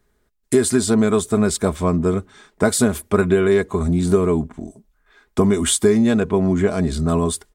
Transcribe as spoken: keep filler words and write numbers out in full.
Jestli se mi roztrhne skafandr, tak jsem v prdeli jako hnízdo roupů. To mi už stejně nepomůže ani znalost,